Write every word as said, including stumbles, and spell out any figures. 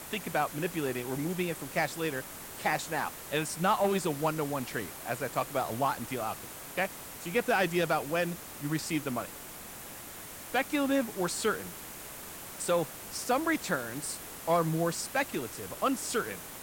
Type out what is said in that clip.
think about manipulating it. We're moving it from cash later, cash now. And it's not always a one-to-one trade, as I talk about a lot in deal alchemy, okay? So you get the idea about when you receive the money. Speculative or certain. So some returns are more speculative, uncertain.